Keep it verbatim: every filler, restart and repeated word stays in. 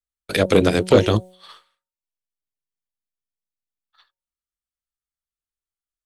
y aprendas después, ¿no?